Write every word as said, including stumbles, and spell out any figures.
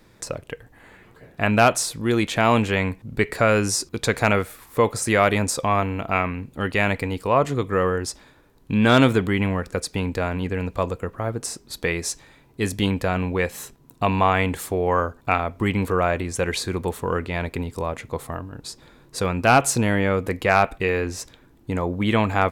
sector. Okay. And that's really challenging because to kind of focus the audience on um, organic and ecological growers, none of the breeding work that's being done, either in the public or private s- space, is being done with a mind for uh, breeding varieties that are suitable for organic and ecological farmers. So in that scenario, the gap is, you know, we don't have